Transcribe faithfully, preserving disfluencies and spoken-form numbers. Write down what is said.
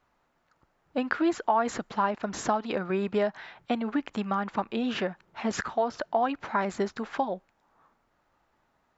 Increased oil supply from Saudi Arabia and weak demand from Asia has caused oil prices to fall.